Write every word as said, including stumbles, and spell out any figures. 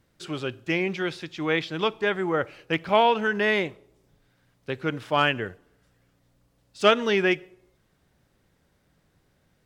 This was a dangerous situation. They looked everywhere. They called her name. They couldn't find her. Suddenly, they